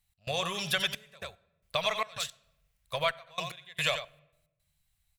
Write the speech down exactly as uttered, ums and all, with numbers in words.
ମୋ ରୁମ୍ ଯେମିତି ତମର କଣ କବାଟ ବନ୍ଦ କରିକି ଯାଅ।